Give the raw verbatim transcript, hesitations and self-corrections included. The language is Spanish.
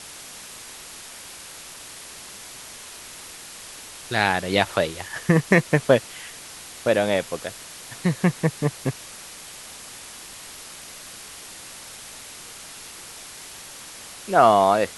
Claro, ya fue ya. Fue- fueron épocas. No,